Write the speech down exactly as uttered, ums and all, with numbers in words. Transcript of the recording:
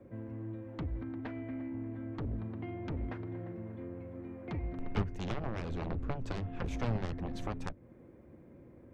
Both the analyzer and the printer have strong magnets for attachment.